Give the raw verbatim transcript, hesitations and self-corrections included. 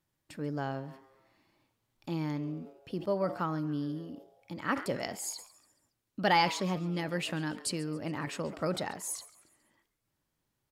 we love. And people were calling me an activist, but I actually had never shown up to an actual protest.